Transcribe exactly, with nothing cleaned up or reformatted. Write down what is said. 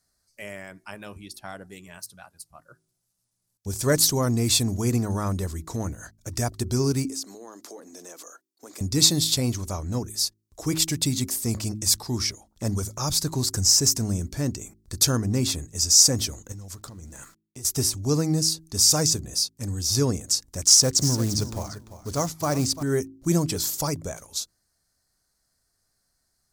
And I know he's tired of being asked about his putter. With threats to our nation waiting around every corner, adaptability is more important than ever. When conditions change without notice, quick strategic thinking is crucial. And with obstacles consistently impending, determination is essential in overcoming them. It's this willingness, decisiveness, and resilience that sets Marines, sets Marines apart. apart. With our fighting spirit, we don't just fight battles.